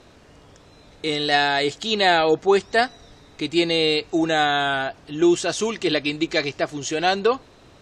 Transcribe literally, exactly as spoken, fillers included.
en la esquina opuesta, que tiene una luz azul, que es la que indica que está funcionando.